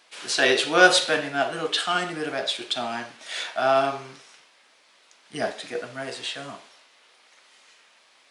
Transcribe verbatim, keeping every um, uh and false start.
say it's worth spending that little tiny bit of extra time, um, yeah, to get them razor sharp.